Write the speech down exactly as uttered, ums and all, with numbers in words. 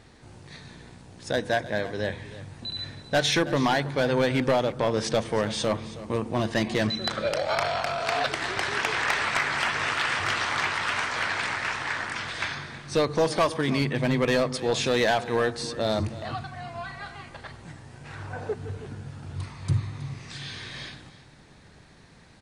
Besides that guy over there. That's Sherpa Mike, by the way. He brought up all this stuff for us, so we want to thank him. So close call's pretty neat. If anybody else, we'll show you afterwards. Um,